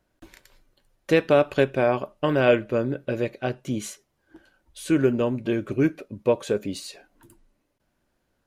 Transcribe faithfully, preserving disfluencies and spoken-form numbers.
Tepa prépare un album avec Atis, sous le nom de groupe Box Office.